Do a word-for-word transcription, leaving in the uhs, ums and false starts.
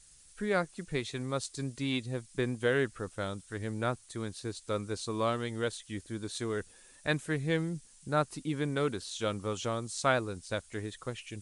Preoccupation must indeed have been very profound for him not to insist on this alarming rescue through the sewer, and for him not to even notice Jean Valjean's silence after his question.